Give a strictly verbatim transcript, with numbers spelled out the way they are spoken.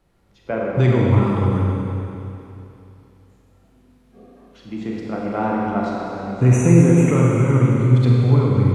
Si dice che Stradivari classica. They say that Stradivari used an oil lamp.